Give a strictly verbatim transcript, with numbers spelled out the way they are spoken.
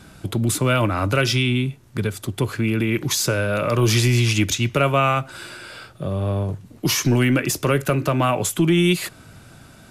autobusového nádraží, kde v tuto chvíli už se rozjíždí příprava. Už mluvíme i s projektantama o studiích.